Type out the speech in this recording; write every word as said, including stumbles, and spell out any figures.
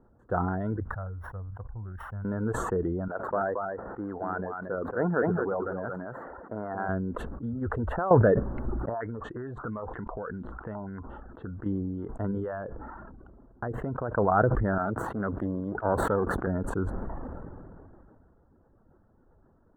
dying because of the pollution in the city, and that's why he wanted to bring her to the wilderness. And you can tell that Agnes is the most important thing to Bee, and yet I think, like a lot of parents, you know, Bee also experiences